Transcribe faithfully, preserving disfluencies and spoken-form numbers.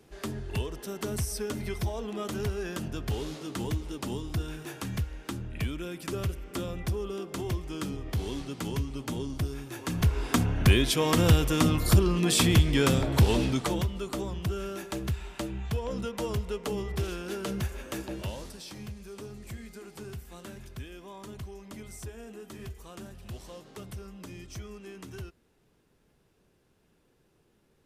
Ortada sevgi qolmadi, endi bo'ldi, bo'ldi, bo'ldi. Yurak darddan to'la bo'ldi, bo'ldi, bo'ldi, bo'ldi. Bechora dil qilmishingga ko'ndi, ko'ndi, ko'ndi. Bo'ldi, bo'ldi, bo'ldi. Otishing dilim kuydirdi falak, devona ko'ngil seni deb qalak, muhabbatim nechun endi